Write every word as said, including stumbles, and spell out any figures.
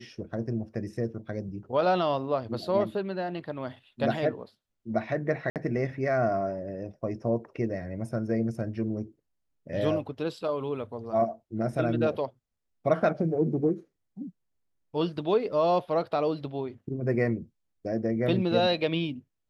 والحاجات المفترسات والحاجات دي. ولا انا والله، بس هو يعني الفيلم ده يعني كان وحش، كان بحب حلو اصلا. بحب الحاجات اللي هي فيها آه، فايتات كده، يعني مثلا زي مثلا جون ويك. جون، آه كنت لسه اقوله لك والله. آه، الفيلم ده مثلا تحفه. اتفرجت على فيلم اولد بوي. اولد بوي، اه اتفرجت على اولد بوي. الفيلم ده جامد، ده ده جامد الفيلم جامد. ده جميل.